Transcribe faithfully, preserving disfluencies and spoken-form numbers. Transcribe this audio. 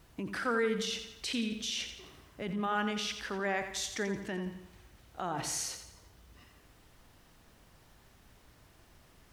encourage, teach, admonish, correct, strengthen us.